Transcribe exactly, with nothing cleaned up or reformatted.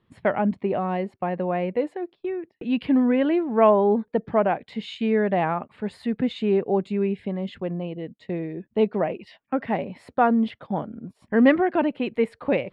for under the eyes, by the way. They're so cute. You can really roll the product to sheer it out for a super sheer or dewy finish when needed too. They're great. Okay, sponge cons. Remember, I got to keep this quick.